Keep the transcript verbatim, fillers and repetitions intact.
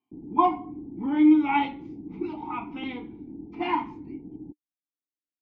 What bring lights? Fantastic.